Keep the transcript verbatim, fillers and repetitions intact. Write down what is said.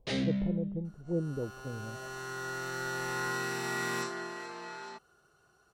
the penitent window cleaner.